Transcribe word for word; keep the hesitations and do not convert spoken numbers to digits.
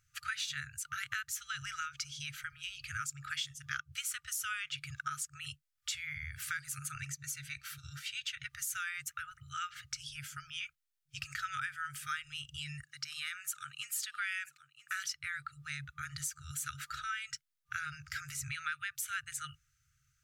questions. I absolutely love to hear from you. You can ask me questions about this episode. You can ask me to focus on something specific for future episodes. I would love to hear from you. You can come over and find me in the D Ms on Instagram at ericawebb underscore selfkind. Um, come visit me on my website. There's a